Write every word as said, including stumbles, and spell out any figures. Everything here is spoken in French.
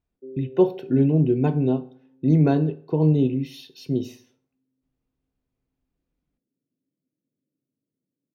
Il porte le nom de Magna Lyman Cornelius Smith.